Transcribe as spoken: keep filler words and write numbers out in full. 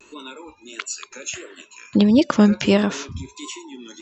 дневник вампиров.